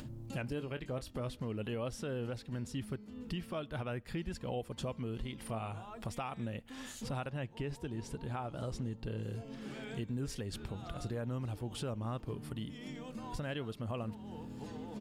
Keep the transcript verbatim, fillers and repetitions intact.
Jamen, det er et rigtig godt spørgsmål, og det er også, hvad skal man sige, for de folk, der har været kritiske over for topmødet helt fra, fra starten af, så har den her gæsteliste, det har været sådan et, øh, et nedslagspunkt. Altså, det er noget, man har fokuseret meget på, fordi sådan er det jo, hvis man holder en